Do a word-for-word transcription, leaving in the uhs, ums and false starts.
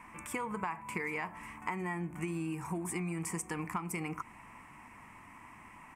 kill the bacteria, and then the host immune system comes in and